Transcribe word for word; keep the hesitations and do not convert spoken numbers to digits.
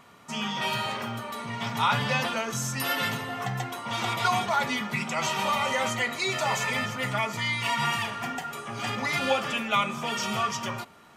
Under the sea, nobody beat us, fry us, and eat us in fricassee. We want the land folks nudge to